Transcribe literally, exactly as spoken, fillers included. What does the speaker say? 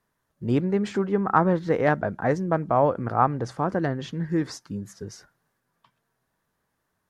Neben dem Studium arbeitete er beim Eisenbahnbau im Rahmen des Vaterländischen Hilfsdienstes.